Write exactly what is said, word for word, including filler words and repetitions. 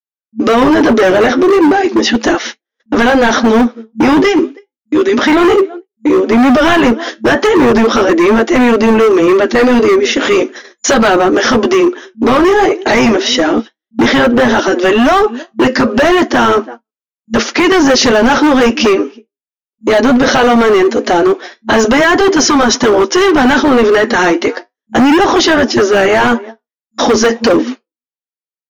בואו נדבר על איך בונים בית משותף. אבל אנחנו יהודים, יהודים חילונים, יהודים ליברליים, ואתם יהודים חרדים, ואתם יהודים לאומיים, ואתם יהודים משיחיים, סבבה, מכבדים. בואו נראה האם אפשר לחיות ביחד, ולא לקבל את התפקיד הזה של אנחנו ריקים. יהדות בכלל לא מעניינת אותנו, אז ביהדות עשו מה שאתם רוצים, ואנחנו נבנה את ההייטק. אני לא חושבת שזה היה חוזה טוב.